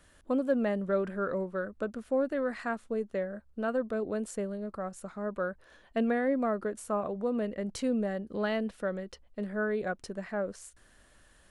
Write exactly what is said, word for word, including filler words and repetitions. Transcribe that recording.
One of the men rowed her over, but before they were halfway there, another boat went sailing across the harbor, and Mary Margaret saw a woman and two men land from it and hurry up to the house.